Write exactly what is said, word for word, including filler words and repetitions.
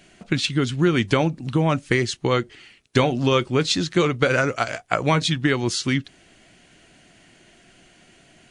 And she goes, really, don't go on Facebook. Don't look. Let's just go to bed. I, I, I want you to be able to sleep.